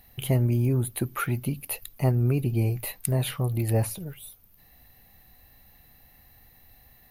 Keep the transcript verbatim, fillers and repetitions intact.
It can be used to predict and mitigate natural disasters.